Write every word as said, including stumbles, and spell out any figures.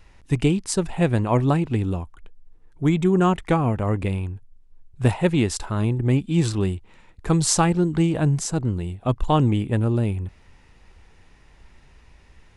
The gates of heaven are lightly locked. We do not guard our gain. The heaviest hind may easily come silently and suddenly upon me in a lane.